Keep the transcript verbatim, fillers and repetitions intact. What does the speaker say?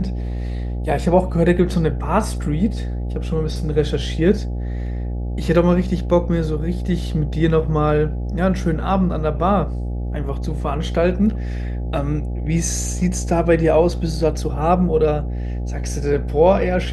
Ja, ich habe auch gehört, da gibt es so eine Bar Street. Ich habe schon mal ein bisschen recherchiert. Ich hätte auch mal richtig Bock, mir so richtig mit dir nochmal ja, einen schönen Abend an der Bar einfach zu veranstalten. Ähm, wie sieht es da bei dir aus? Bist du da zu haben oder sagst du, boah, eher